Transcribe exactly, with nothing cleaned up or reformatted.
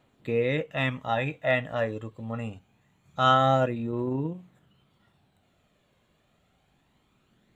K M I N I Rukmini. Are you